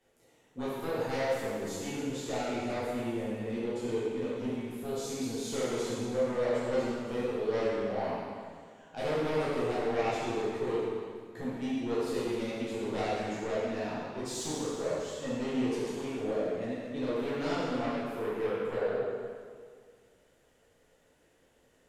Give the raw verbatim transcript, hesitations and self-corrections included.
With full health and with Stephen Scotty healthy and, and able to, you know, give you full season service and whoever else wasn't available later on, I don't know if they have a roster that could compete with, say, the Yankees or the Dodgers right now. It's super close, and maybe it's a tweet away. And, you know, they're not in the market for a Garrett Cole.